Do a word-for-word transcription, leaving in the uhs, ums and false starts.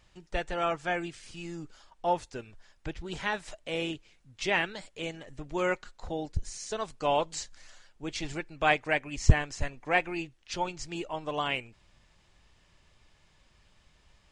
that there are very few of them, but we have a gem in the work called Son of God, which is written by Gregory Samsa. Gregory joins me on the line.